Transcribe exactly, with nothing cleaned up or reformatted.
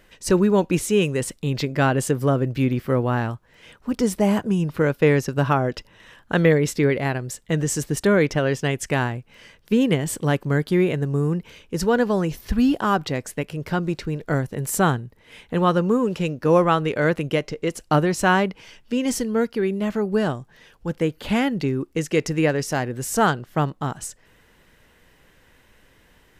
So we won't be seeing this ancient goddess of love and beauty for a while. What does that mean for affairs of the heart? I'm Mary Stewart Adams, and this is the Storyteller's Night Sky. Venus, like Mercury and the moon, is one of only three objects that can come between Earth and Sun. And while the moon can go around the Earth and get to its other side, Venus and Mercury never will. What they can do is get to the other side of the Sun from us.